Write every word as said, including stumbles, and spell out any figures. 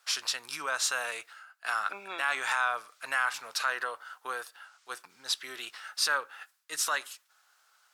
Washington, U S A. Uh, mm-hmm. Now you have a national title with with Miss Beauty. So it's like